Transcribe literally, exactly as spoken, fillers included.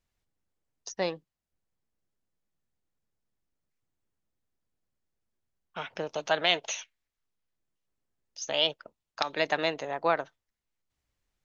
Sí. Ah, pero totalmente. Sí, co- completamente de acuerdo.